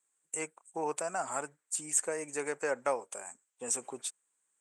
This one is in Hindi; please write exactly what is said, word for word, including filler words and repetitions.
एक वो होता है ना, हर चीज़ का एक जगह पे अड्डा होता है। जैसे कुछ